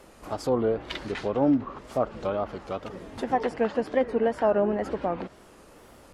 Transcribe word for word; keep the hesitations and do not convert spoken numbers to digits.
Fasole de porumb, foarte tare afectată. Ce faceți? Creșteți prețurile sau rămâneți cu pagubă?